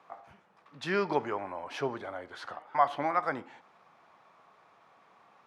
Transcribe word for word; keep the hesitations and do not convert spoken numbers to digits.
じゅうごびょうの勝負じゃないですか。まあその中に